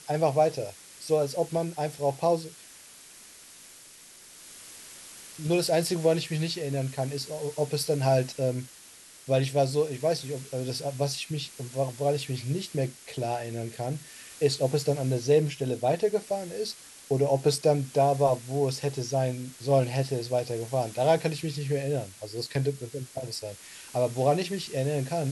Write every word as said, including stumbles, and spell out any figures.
einfach weiter. So als ob man einfach auf Pause... Nur das Einzige, woran ich mich nicht erinnern kann, ist, ob es dann halt, ähm, weil ich war so, ich weiß nicht, ob das, was ich mich, woran ich mich nicht mehr klar erinnern kann, ist, ob es dann an derselben Stelle weitergefahren ist oder ob es dann da war, wo es hätte sein sollen, hätte es weitergefahren. Daran kann ich mich nicht mehr erinnern. Also das könnte, das könnte alles sein. Aber woran ich mich erinnern kann,